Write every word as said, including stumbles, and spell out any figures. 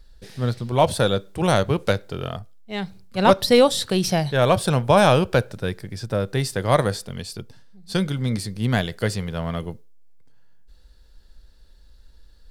Minu arust lapsele tuleb õpetada. Ja, ja laps ei oska ise. Ja lapsel on vaja õpetada ikkagi seda teistega arvestamist. Et see on küll mingi imelik asi, mida ma nagu